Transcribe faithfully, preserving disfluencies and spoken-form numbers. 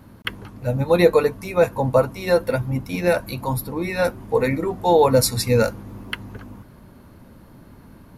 La memoria colectiva es compartida, transmitida y construida por el grupo o la sociedad.